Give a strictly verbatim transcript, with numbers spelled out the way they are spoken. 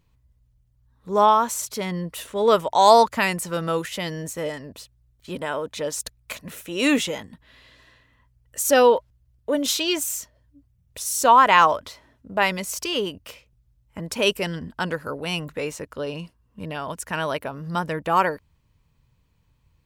lost and full of all kinds of emotions and, you know, just confusion. So when she's sought out by Mystique and taken under her wing, basically, you know, it's kind of like a mother-daughter.